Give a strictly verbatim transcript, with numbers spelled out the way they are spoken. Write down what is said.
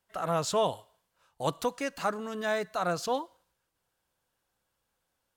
따라서 어떻게 다루느냐에 따라서